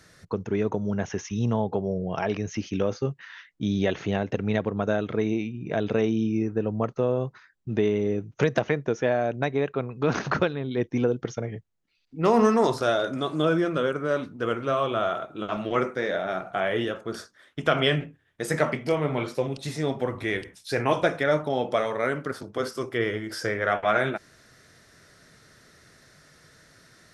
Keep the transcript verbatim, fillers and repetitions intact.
construido como un asesino, como alguien sigiloso, y al final termina por matar al rey, al rey de los muertos de frente a frente, o sea, nada que ver con, con, con el estilo del personaje. No, no, no, o sea, no, no debían de haber, de, de haberle dado la, la muerte a, a ella, pues. Y también, ese capítulo me molestó muchísimo porque se nota que era como para ahorrar en presupuesto que se grabara en la